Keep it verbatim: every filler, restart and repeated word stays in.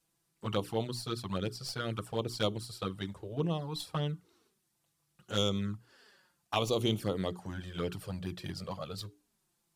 Und davor musste es, oder letztes Jahr und davor das Jahr musste es da wegen Corona ausfallen. Ähm, aber es ist auf jeden Fall immer cool. Die Leute von D T sind auch alle so